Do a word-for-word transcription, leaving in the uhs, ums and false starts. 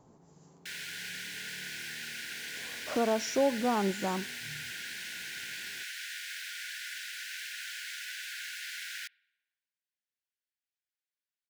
Хорошо, Ганза.